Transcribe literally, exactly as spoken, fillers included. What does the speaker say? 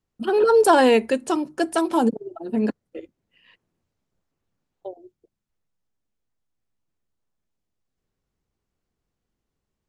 상남자의 끝장, 끝장판이라고 생각해. 어,